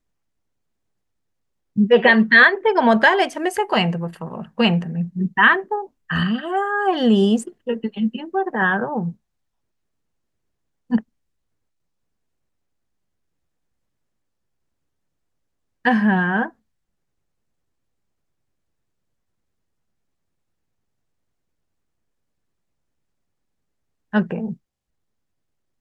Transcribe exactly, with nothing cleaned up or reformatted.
De cantante como tal, échame ese cuento, por favor. Cuéntame. ¿Cantante? Ah, Elisa, lo tienes bien guardado. Ajá. Ok.